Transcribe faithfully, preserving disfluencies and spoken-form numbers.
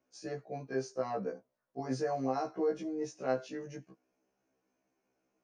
ser contestada, pois é um ato administrativo de